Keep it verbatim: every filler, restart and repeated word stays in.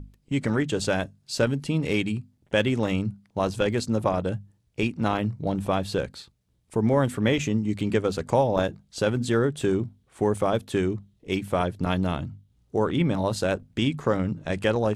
You can reach us at seventeen eighty Betty Lane, Las Vegas, Nevada, eight nine one five six. For more information, you can give us a call at seven zero two, four five two, eight five nine nine or email us at b crone at get a life